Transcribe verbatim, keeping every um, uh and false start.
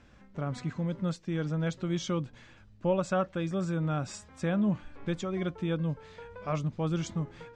dramskih umetnosti, jer za nešto više od pola sata izlaze na scenu gde će odigrati jednu važnu pozorišnu